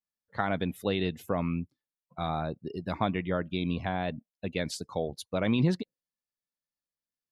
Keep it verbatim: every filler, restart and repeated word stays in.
kind of inflated from uh, the hundred-yard game he had against the Colts. But, I mean, his